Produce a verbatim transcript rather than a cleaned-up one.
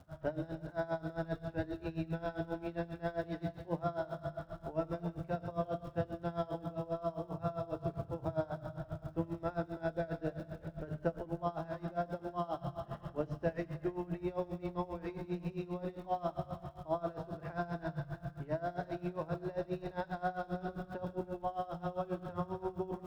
فمن آمنت فالإيمان من النار عتقها، ومن كفرت فالنار بواؤها وسحقها. ثم أما بعد، فاتقوا الله عباد الله، واستعدوا ليوم موعده ولقاه. قال سبحانه: يا أيها الذين آمنوا اتقوا الله ولتنظر